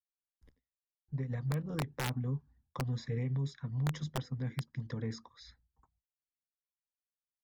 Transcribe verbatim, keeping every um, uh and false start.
De la mano de Pablo conoceremos a muchos personajes pintorescos.